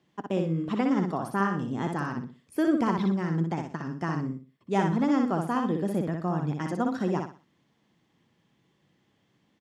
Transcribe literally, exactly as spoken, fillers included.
เป็นพนักงานก่อสร้างอย่างนี้อาจารย์ซึ่งการทำงานมันแตกต่างกันอย่างพนักงานก่อสร้างหรือเกษตรกรเนี่ยอาจจะต้องขยับ